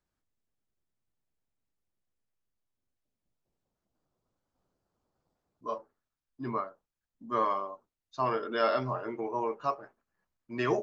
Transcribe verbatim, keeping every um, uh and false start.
Vâng, nhưng mà ờ, sau này đây là em hỏi em có câu khác này. Nếu